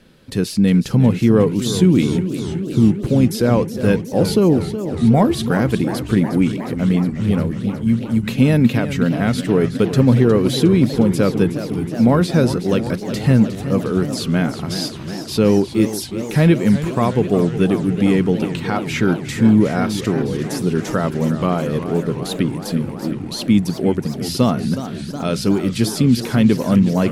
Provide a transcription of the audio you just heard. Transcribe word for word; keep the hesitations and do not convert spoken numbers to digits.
named Tomohiro Usui, who points out that also Mars' gravity is pretty weak. I mean, you know, you, you can capture an asteroid, but Tomohiro Usui points out that Mars has like a tenth of Earth's mass. So it's kind of improbable that it would be able to capture two asteroids that are traveling by at orbital speeds, you know, speeds of orbiting the sun. Uh, so it just seems kind of unlikely